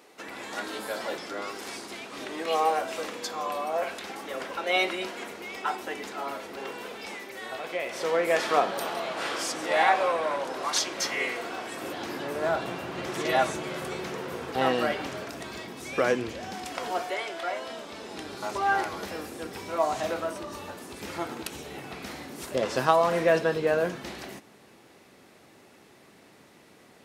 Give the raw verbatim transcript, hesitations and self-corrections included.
You got like drums. Elon, I play guitar. Yo, I'm Andy. I play guitar. Okay, so where are you guys from? Seattle, Washington. Yeah. Seattle. And I'm Brighton. Brighton. Oh dang, Brighton. What? They're, they're all ahead of us. Okay, so how long have you guys been together?